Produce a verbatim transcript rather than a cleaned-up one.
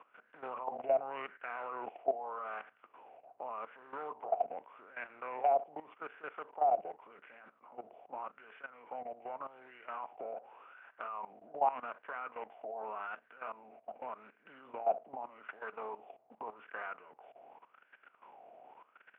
the hub generate arrows for, uh, uh, for road projects, and they have to be specific projects. They can't, it's not just anything in general. We have to um, line up projects for that, um, and use that money for those, those projects.